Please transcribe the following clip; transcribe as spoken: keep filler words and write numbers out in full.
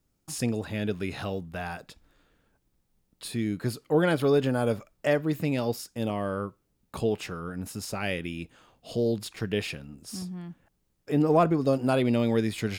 single-handedly held that to, because organized religion, out of everything else in our culture and society, holds traditions. Mm-hmm. And a lot of people don't, not even knowing where these tra-